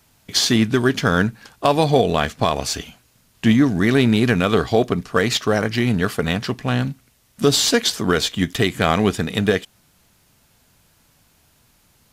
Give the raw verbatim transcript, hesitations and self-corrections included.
exceed the return of a whole life policy. Do you really need another hope and pray strategy in your financial plan? The sixth risk you take on with an index